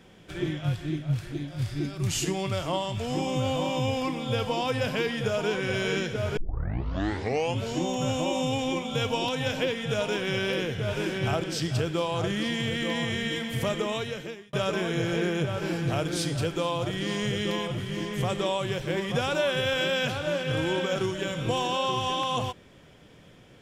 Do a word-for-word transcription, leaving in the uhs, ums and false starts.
روشون هامون لوای حیدره، هامون لوای حیدره، هرچی که داریم فدای حیدره، هرچی که داریم فدای حیدره. روبروی ما